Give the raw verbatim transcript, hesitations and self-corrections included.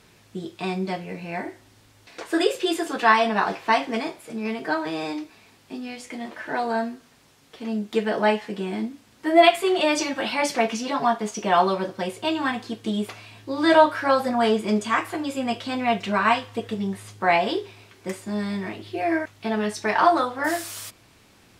the end of your hair. So these pieces will dry in about like five minutes, and you're gonna go in and you're just gonna curl them, kind of give it life again. Then the next thing is you're gonna put hairspray, because you don't want this to get all over the place, and you want to keep these little curls and waves intact. So I'm using the Kenra Dry Thickening Spray, this one right here, and I'm gonna spray all over.